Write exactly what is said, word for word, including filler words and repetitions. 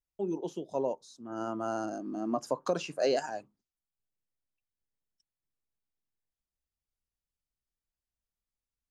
ويرقصوا وخلاص، ما ما ما, ما تفكرش في اي حاجه.